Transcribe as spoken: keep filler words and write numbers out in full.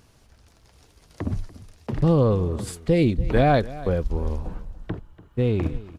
Oh, stay back, Pueblo. Stay